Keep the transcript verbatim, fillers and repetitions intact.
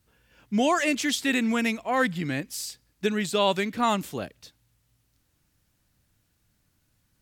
more interested in winning arguments than resolving conflict.